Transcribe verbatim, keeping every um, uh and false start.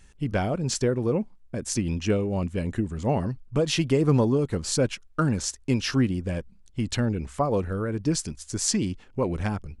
He bowed and stared a little at seeing Joe on Vancouver's arm, but she gave him a look of such earnest entreaty that he turned and followed her at a distance to see what would happen.